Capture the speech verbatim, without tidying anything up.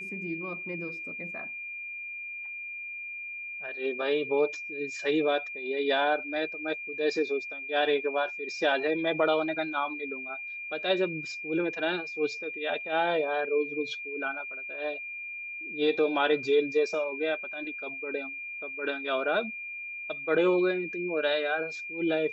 से जी लूं अपने दोस्तों के साथ। अरे भाई बहुत सही बात कही है यार। मैं तो मैं खुद ऐसे सोचता हूँ कि यार एक बार फिर से आ जाए। मैं बड़ा होने का नाम नहीं लूंगा। पता है जब स्कूल में था ना सोचते थे यार क्या यार रोज रोज स्कूल आना पड़ता है। ये तो हमारे जेल जैसा हो गया। पता नहीं कब बड़े होंगे कब बड़े होंगे। और अब अब बड़े हो गए हैं तो यूं हो रहा है यार स्कूल लाइफ